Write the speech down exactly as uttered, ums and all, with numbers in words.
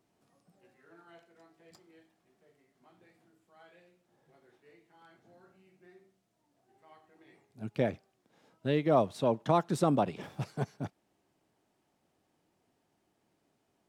If you're interested on taking it, you take it Monday through Friday, whether daytime or evening, you talk to me. Okay. There you go. So talk to somebody.